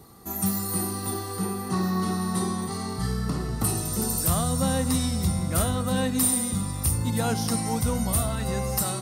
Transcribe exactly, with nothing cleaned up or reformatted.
Говори, говори, я ж буду маяться.